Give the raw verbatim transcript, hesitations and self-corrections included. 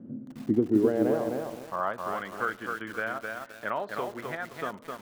because we ran out. All right, so I want to encourage you to do that. And also, we had some